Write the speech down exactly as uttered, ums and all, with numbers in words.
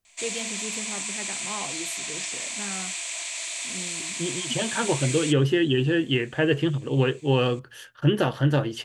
对电视剧这块不太感冒，意思就是那。嗯，以以前看过很多，有些有些也拍的挺好的。我我很早很早以前